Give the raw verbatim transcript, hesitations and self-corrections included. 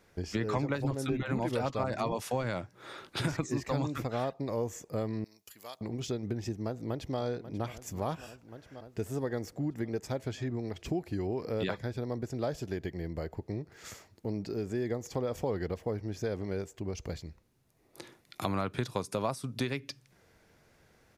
Ich, Wir kommen gleich noch zur Meldung auf der A drei, aber vorher. Ich, ich kann verraten, aus ähm, privaten Umständen bin ich jetzt manchmal, manchmal nachts wach. Manchmal, das ist aber ganz gut wegen der Zeitverschiebung nach Tokio. Äh, ja. Da kann ich dann immer ein bisschen Leichtathletik nebenbei gucken und äh, sehe ganz tolle Erfolge. Da freue ich mich sehr, wenn wir jetzt drüber sprechen. Amanal Petros, da warst du direkt